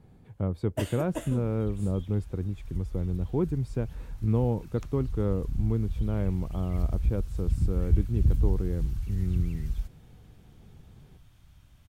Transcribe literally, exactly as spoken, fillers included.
Все прекрасно, на одной страничке мы с вами находимся, но как только мы начинаем а, общаться с людьми, которые м,